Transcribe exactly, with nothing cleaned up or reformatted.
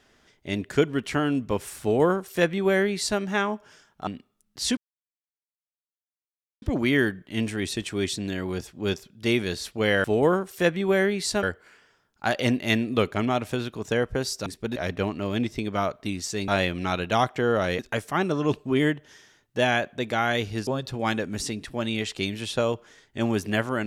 and could return before February somehow. Um, super, super weird injury situation there with, with Davis, where for February summer, I, and, and look, I'm not a physical therapist, but I don't know anything about these things. I am not a doctor. I, I find it a little weird that the guy is going to wind up missing twenty-ish games or so and was never an